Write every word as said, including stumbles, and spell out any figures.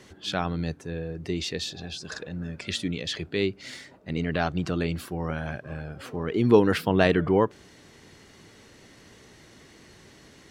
samen met uh, D zesenzestig en uh, ChristenUnie S G P. En inderdaad niet alleen voor, uh, uh, voor inwoners van Leiderdorp.